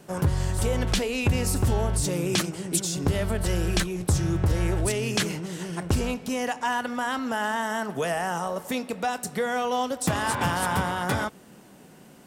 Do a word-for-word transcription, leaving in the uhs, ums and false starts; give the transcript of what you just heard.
Getting paid is a forte, each and every day to play away. I can't get her out of my mind. Well, I think about the girl all the time.